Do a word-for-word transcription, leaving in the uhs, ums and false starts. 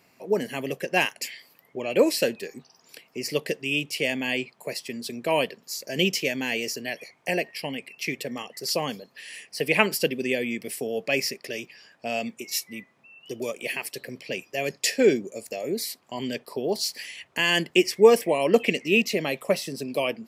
I wouldn't have a look at that. What I'd also do is look at the E T M A questions and guidance. An E T M A is an electronic tutor marked assignment. So if you haven't studied with the O U before, basically um, it's the, the work you have to complete. There are two of those on the course, and it's worthwhile looking at the E T M A questions and guidance